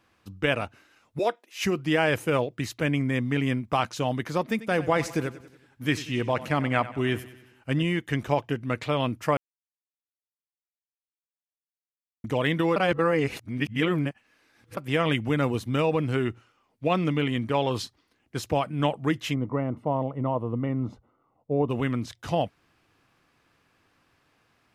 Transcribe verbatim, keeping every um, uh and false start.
better. What should the A F L be spending their million bucks on? Because I think they wasted it this year by coming up with a new concocted McClellan Trophy. Got into it. The only winner was Melbourne, who won the million dollars despite not reaching the grand final in either the men's or the women's comp.